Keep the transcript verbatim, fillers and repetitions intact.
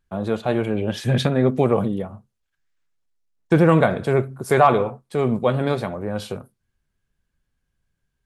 反正就它就是人人生的一个步骤一样，就这种感觉，就是随大流，就完全没有想过这件事。